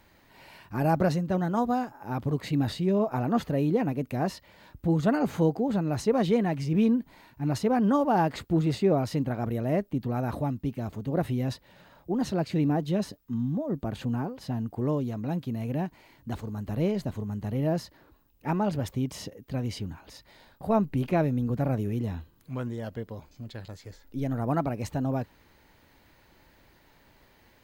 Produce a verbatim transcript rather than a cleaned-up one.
Ara presenta una nova aproximació a la nostra illa, en aquest cas, posant el focus en la seva gent, exhibint en la seva nova exposició al Centre Gabrielet, titulada Juan Pica Fotografies, una selecció d'imatges molt personals, en color i en blanc i negre, de formenterers, de formentereres, amb els vestits tradicionals. Juan Pica, benvingut a Radio Illa. Buen día, Pepo. Muchas gracias. I enhorabona per aquesta nova